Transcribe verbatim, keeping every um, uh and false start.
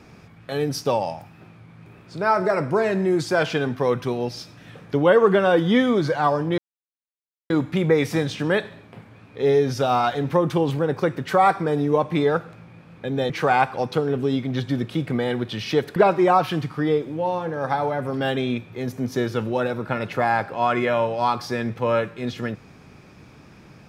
and install. So now I've got a brand new session in Pro Tools. The way we're gonna use our new P-Bass instrument is uh, in Pro Tools, we're gonna click the track menu up here and then track. Alternatively, you can just do the key command, which is shift. We've got the option to create one or however many instances of whatever kind of track, audio, aux input, instrument.